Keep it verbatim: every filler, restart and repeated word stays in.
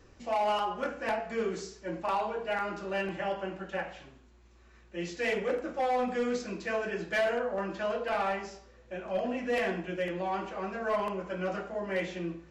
fall out with that goose and follow it down to lend help and protection. They stay with the fallen goose until it is better or until it dies, and only then do they launch on their own with another formation